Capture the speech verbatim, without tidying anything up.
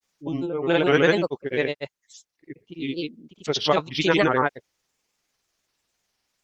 un, un elemento che ti, ti, ti faceva avvicinare